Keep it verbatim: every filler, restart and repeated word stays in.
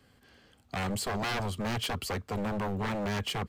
Um, so a lot of those matchups, like the number one matchup